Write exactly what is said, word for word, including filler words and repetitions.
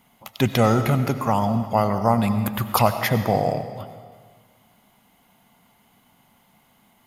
The dirt on the ground while running to catch a ball.